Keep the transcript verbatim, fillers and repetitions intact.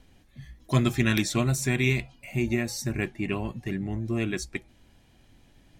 Cuando finalizó la serie, Hayes se retiró del mundo del espectáculo.